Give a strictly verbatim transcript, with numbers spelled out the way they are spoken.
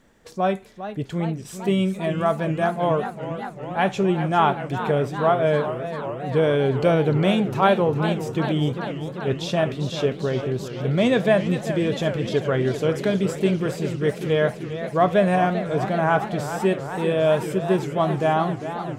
like between Sting and Rob Van Dam, or actually not, because uh, the, the the main title needs to be the championship right here. The main event needs to be the championship right here. So it's going to be Sting versus Ric Flair. Rob Van Dam is going to have to sit uh, sit this one down.